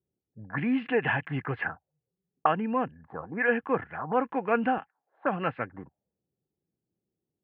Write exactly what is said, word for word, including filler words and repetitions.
ग्रिजले ढाकिएको छ अनि म जलिरहेको रबरको गन्ध सहन सक्दिन।